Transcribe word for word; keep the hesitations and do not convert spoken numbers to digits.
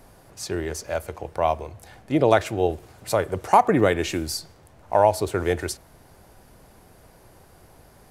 serious ethical problem. The intellectual, sorry, the property right issues are also sort of interesting.